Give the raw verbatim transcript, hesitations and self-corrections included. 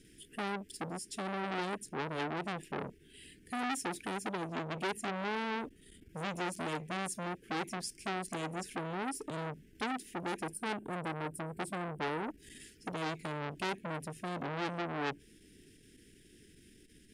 subscribe to this channel yet, what are you waiting for? Kindly subscribe so that you'll be getting more videos like this, more creative skills like this from us, and don't forget to turn on the notification bell so that you can get notified immediately